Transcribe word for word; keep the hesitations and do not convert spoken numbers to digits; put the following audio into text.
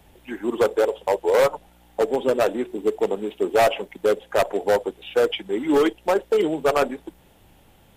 de juros até no final do ano. Alguns analistas, economistas acham que deve ficar por volta de sete vírgula cinco e oito, mas tem uns analistas